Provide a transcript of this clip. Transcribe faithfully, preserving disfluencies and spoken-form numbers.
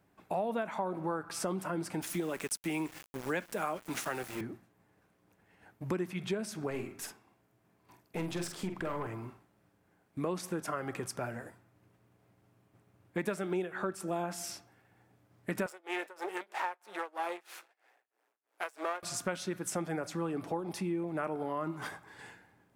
all that hard work sometimes can feel like it's being ripped out in front of you. But if you just wait and just keep going, most of the time it gets better. It doesn't mean it hurts less. It doesn't mean it doesn't impact your life as much, especially if it's something that's really important to you, not a lawn.